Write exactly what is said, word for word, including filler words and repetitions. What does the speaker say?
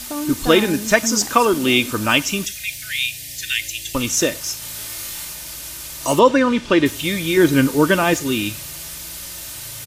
who played in the Texas Colored League from nineteen twenty-three to nineteen twenty-six. Although they only played a few years in an organized league,